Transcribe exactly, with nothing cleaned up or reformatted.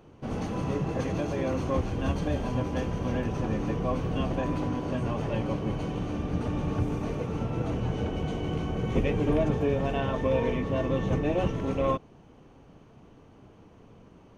Coach Nambe and the French Ministry. The Coach Nambe is an outside of it. En este lugar ustedes van a poder realizar dos senderos, uno